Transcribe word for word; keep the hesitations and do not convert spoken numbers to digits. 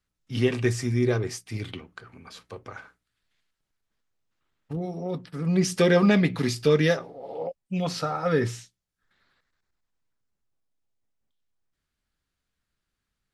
Y él decide ir a vestirlo, cabrón, a su papá. Uh, una historia, una microhistoria, oh, no sabes.